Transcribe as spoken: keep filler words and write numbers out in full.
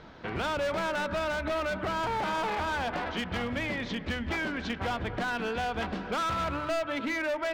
Lordy, well, I thought I'm gonna cry. She do me, she do you, she got the kind of loving Lord, I love to hear her when